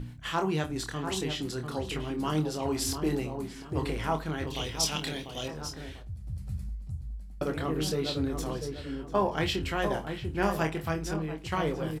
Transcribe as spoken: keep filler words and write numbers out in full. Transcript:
How do we have these conversations in culture? My mind is always spinning. Okay, how can I apply this? How can I apply this? Other conversation, it's always, oh, I should try that. Now if I could find somebody to try it with.